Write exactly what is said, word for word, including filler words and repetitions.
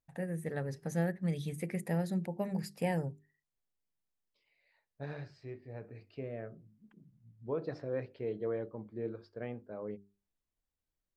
desde la vez pasada que me dijiste que estabas un poco angustiado. Ah, sí, fíjate, es que vos ya sabes que ya voy a cumplir los treinta hoy.